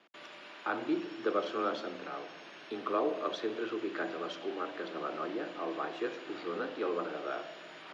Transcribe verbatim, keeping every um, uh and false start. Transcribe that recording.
Àmbit de Barcelona Central: inclou els centres ubicats a les comarques de l'Anoia, el Bages, Osona i el Berguedà.